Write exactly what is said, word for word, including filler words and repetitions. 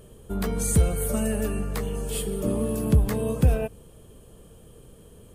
सफर शुरू